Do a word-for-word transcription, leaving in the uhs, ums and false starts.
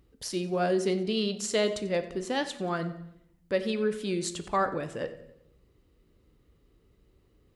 Psi was indeed said to have possessed one, but he refused to part with it.